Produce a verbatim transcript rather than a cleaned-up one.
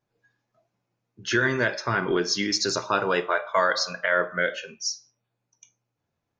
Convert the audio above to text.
During that time it was used as a hideaway by pirates and Arab merchants.